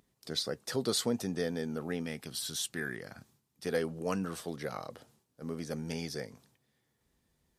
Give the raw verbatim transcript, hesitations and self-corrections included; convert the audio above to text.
Just like Tilda Swinton did in the remake of Suspiria. Did a wonderful job. The movie's amazing.